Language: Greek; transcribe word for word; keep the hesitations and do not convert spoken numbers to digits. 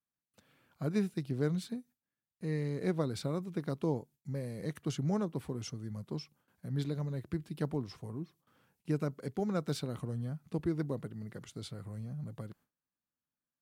Αντίθετα, η κυβέρνηση ε, έβαλε σαράντα τοις εκατό με έκπτωση μόνο από το φόρο εισοδήματος. Εμείς λέγαμε να εκπίπτει και από όλους τους φόρους. Για τα επόμενα τέσσερα χρόνια, το οποίο δεν μπορεί να περιμένει κάποιος τέσσερα χρόνια να πάρει.